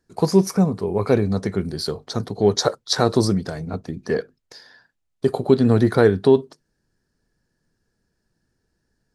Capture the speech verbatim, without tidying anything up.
コツをつかむと分かるようになってくるんですよ。ちゃんとこうチャ、チャート図みたいになっていて。で、ここで乗り換えると